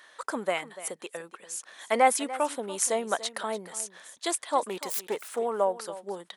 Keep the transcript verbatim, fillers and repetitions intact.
"Welcome then," said the ogress, "and as you proffer me so much kindness, just help me to split four logs of wood."